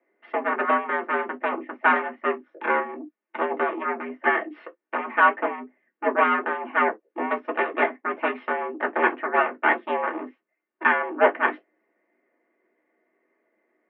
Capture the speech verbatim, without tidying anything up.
She's at the London Museum of Thanks for selling us this um, in-depth your research on how can the well-being help mitigate the exploitation of the natural world by humans. Um, what can actually